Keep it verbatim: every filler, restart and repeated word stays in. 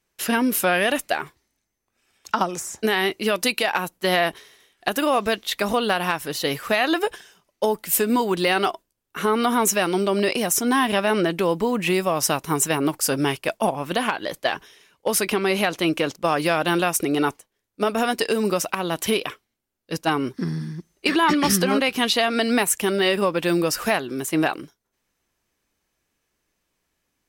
framföra detta. Alls? Nej, jag tycker att, eh, att Robert ska hålla det här för sig själv och förmodligen han och hans vän, om de nu är så nära vänner, då borde det ju vara så att hans vän också märker av det här lite. Och så kan man ju helt enkelt bara göra den lösningen att man behöver inte umgås alla tre, utan mm. ibland måste de det kanske, men mest kan Robert umgås själv med sin vän.